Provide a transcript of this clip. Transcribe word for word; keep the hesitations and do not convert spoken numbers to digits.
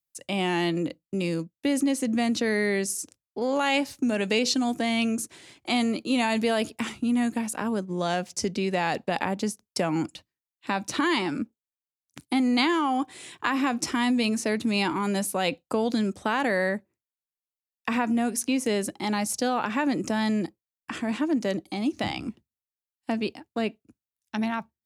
and new business adventures, life, motivational things. And, you know, I'd be like, you know, guys, I would love to do that, but I just don't have time. And now I have time being served to me on this like golden platter. I have no excuses, and I still, I haven't done, I haven't done anything. Have you, like, I mean, I